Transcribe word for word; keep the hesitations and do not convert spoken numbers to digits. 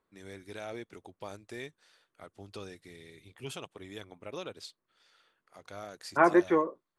nivel grave, preocupante, al punto de que incluso nos prohibían comprar dólares. Acá Ah, de existía, hecho,